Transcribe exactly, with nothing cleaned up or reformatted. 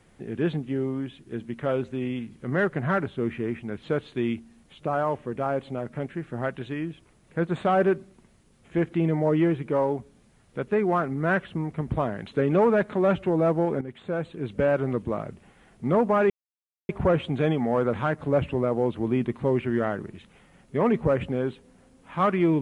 it isn't used is because the American Heart Association, that sets the style for diets in our country for heart disease, has decided fifteen or more years ago that they want maximum compliance. They know that cholesterol level in excess is bad in the blood. Nobody questions anymore that high cholesterol levels will lead to closure of your arteries. The only question is, how do you